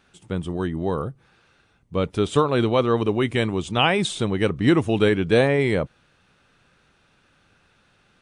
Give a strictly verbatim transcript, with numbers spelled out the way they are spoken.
Depends on where you were. But uh, certainly the weather over the weekend was nice, and we got a beautiful day today. Uh,